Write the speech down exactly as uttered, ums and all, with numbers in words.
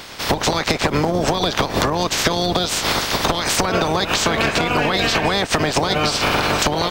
Looks like he can move well, he's got broad shoulders, quite slender legs, so he can keep the weights away from his legs. So